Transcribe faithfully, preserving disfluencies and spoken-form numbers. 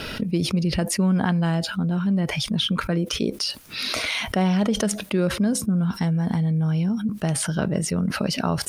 wie ich Meditationen anleite und auch in der technischen Qualität. Daher hatte ich das Bedürfnis, nur noch einmal eine neue und bessere Version für euch aufzunehmen.